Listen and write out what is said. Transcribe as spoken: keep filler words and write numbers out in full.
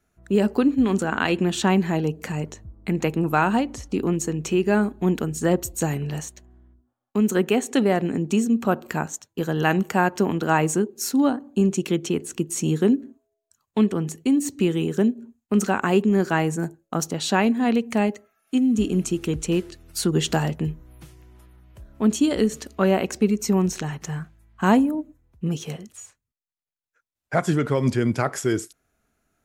Wir erkunden unsere eigene Scheinheiligkeit, entdecken Wahrheit, die uns integer und uns selbst sein lässt. Unsere Gäste werden in diesem Podcast ihre Landkarte und Reise zur Integrität skizzieren und uns inspirieren, unsere eigene Reise aus der Scheinheiligkeit in die Integrität zu gestalten. Und hier ist euer Expeditionsleiter, Hajo Michels. Herzlich willkommen, Tim Taxis.